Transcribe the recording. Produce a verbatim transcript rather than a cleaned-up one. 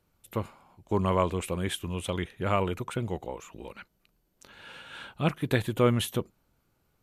kunnanvaltuuston istuntosali ja hallituksen kokoushuone. Arkkitehtitoimisto